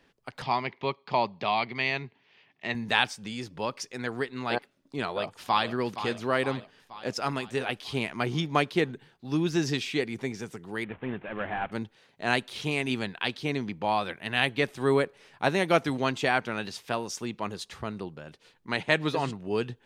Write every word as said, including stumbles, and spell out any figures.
a comic book called Dog Man, and that's these books, and they're written like you know, like five-year-old kids write them. It's I'm like, I can't. My he my kid loses his shit. He thinks it's the greatest thing that's ever happened, and I can't even I can't even be bothered. And I get through it. I think I got through one chapter, and I just fell asleep on his trundle bed. My head was on wood,